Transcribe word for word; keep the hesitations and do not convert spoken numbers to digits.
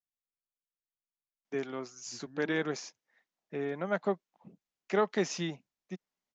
De los Ujú. superhéroes. Eh, no me acuerdo, creo que sí. Ti